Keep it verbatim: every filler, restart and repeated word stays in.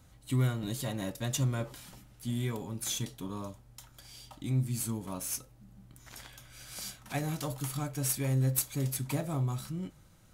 Julian und ich eine Adventure Map, die ihr uns schickt oder irgendwie sowas. Einer hat auch gefragt, dass wir ein Let's Play Together machen.